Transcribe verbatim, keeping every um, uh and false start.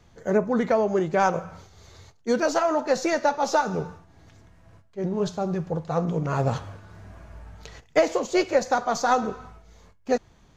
en República Dominicana. Y usted sabe lo que sí está pasando, que no están deportando nada. Eso sí que está pasando.